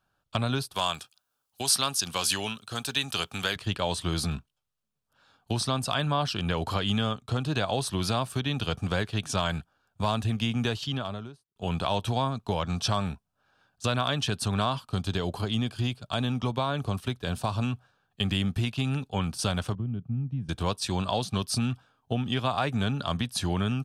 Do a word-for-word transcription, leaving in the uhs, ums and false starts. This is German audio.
Analyst warnt, Russlands Invasion könnte den Dritten Weltkrieg auslösen. Russlands Einmarsch in der Ukraine könnte der Auslöser für den Dritten Weltkrieg sein, warnt hingegen der China-Analyst und Autor Gordon Chang. Seiner Einschätzung nach könnte der Ukraine-Krieg einen globalen Konflikt entfachen, in dem Peking und seine Verbündeten die Situation ausnutzen, um ihre eigenen Ambitionen